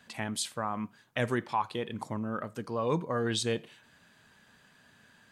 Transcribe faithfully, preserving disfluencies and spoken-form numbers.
attempts from every pocket and corner of the globe? Or is it